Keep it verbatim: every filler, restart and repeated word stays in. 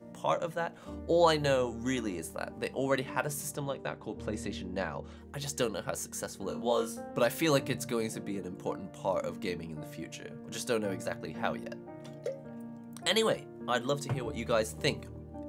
part of that. All I know really is that they already had a system like that called PlayStation Now. I just don't know how successful it was, but I feel like it's going to be an important part of gaming in the future. I just don't know exactly how yet. Anyway, I'd love to hear what you guys think.